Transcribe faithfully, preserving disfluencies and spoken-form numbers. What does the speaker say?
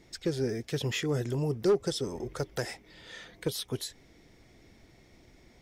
كتمشي واحد المده وكطيح كتسكت.